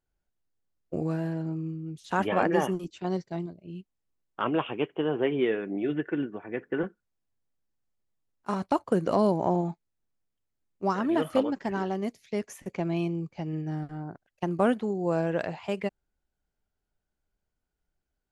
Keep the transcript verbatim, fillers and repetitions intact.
ومش دي عارفة بقى عامله ديزني تشانل كمان ولا ايه. عامله حاجات كده زي ميوزيكلز وحاجات كده. اعتقد اه اه وعاملة تقريبا فيلم خبطت كان فيها. على نتفليكس كمان، كان كان برضو حاجة